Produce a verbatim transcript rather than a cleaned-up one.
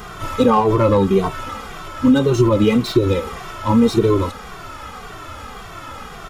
era obra del diable, una desobediència a Déu, el més greu dels.